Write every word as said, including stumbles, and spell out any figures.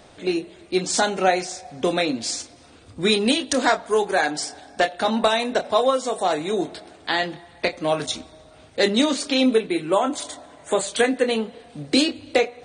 in sunrise domains. We need to have programs that combine the powers of our youth and technology. A new scheme will be launched for strengthening deep tech